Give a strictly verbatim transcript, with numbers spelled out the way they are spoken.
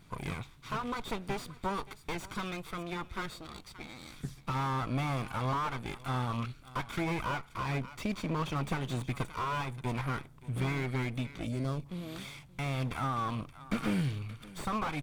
Yeah. How much of this book is coming from your personal experience? Uh, man, a lot of it. Um, I create, I, I teach emotional intelligence because I've been hurt very, very deeply, you know? Mm-hmm. And um, somebody